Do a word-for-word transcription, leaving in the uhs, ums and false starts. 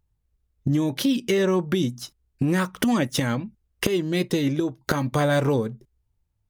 Nyo ki Aero Beach, ngak tung acam, ka imete i loop Kampala Road.